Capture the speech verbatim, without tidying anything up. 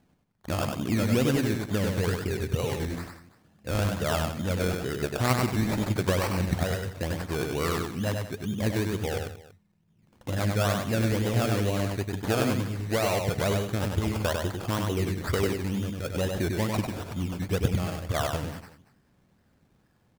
Uh, you know, limited military capabilities, and um, you know, the, the contributions to the Russian Empire were neg- negligible. And um, you know, they had an alliance with the Germans as well, but that was kind of based off this convoluted trade agreement that led to a bunch of disputes getting out of problems.